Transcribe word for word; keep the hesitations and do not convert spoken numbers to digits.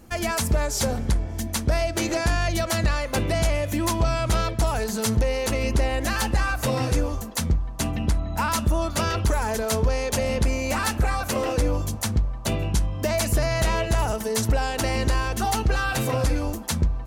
You're special, baby girl, you're my night, my day. If you were my poison, baby, then I'd die for you. I put my pride away, baby, I cry for you. They say that love is blind, and I go blind for you.